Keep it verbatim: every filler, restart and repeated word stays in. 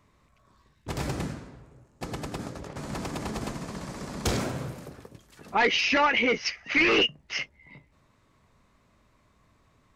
I shot his feet!